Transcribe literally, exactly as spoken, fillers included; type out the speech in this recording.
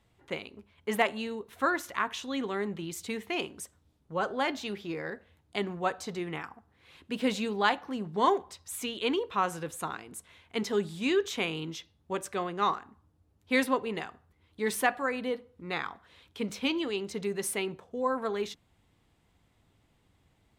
thing is that you first actually learn these two things: what led you here and what to do now. Because you likely won't see any positive signs until you change what's going on. Here's what we know. You're separated now, continuing to do the same poor relationship.